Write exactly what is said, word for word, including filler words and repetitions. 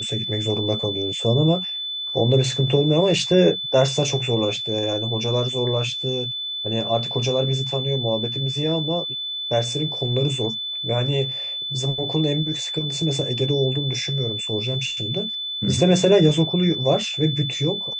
kursa gitmek zorunda kalıyoruz falan ama onda bir sıkıntı olmuyor ama işte dersler çok zorlaştı. Yani hocalar zorlaştı. Hani artık hocalar bizi tanıyor, muhabbetimiz iyi ama derslerin konuları zor. Yani bizim okulun en büyük sıkıntısı mesela Ege'de olduğunu düşünmüyorum. Soracağım şimdi. Hı Bizde hı. mesela yaz okulu var ve büt yok.